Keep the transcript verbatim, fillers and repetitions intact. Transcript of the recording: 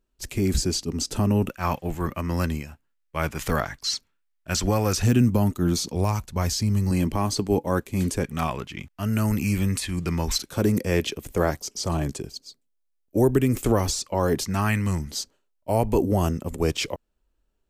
cave systems tunneled out over a millennia by the Thrax, as well as hidden bunkers locked by seemingly impossible arcane technology, unknown even to the most cutting edge of Thrax scientists. Orbiting thrusts are its nine moons, all but one of which are